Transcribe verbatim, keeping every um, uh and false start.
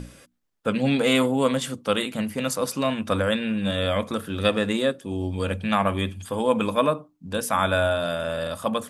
فالمهم ايه، وهو ماشي في الطريق كان في ناس اصلا طالعين آه، عطلة في الغابة ديت وراكنين عربيتهم، فهو بالغلط داس على، خبط